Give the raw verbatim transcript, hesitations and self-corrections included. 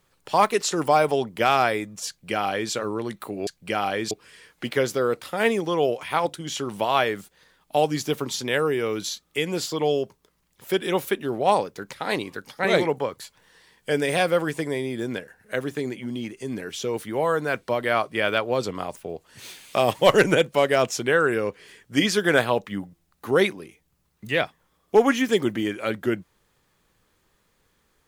Pocket survival guides, guys, are really cool, guys, because they're a tiny little how to survive all these different scenarios in this little fit. It'll fit your wallet. They're tiny. They're tiny right. little books. And they have everything they need in there, everything that you need in there. So if you are in that bug out, yeah, that was a mouthful, uh, or in that bug out scenario, these are going to help you greatly. Yeah. What would you think would be a, a good